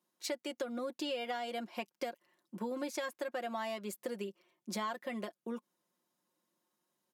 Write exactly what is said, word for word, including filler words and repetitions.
ലക്ഷത്തി തൊണ്ണൂറ്റിയേഴായിരം ഹെക്ടർ ഭൂമിശാസ്ത്രപരമായ വിസ്തൃതി ജാർഖണ്ഡ് ഉൾ